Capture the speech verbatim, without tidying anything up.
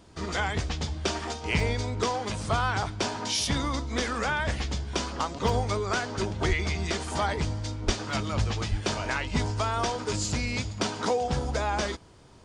Tonight, ain't gonna fire, shoot me right. I'm gonna like the way you fight. I love the way you fight. Now you found the secret code I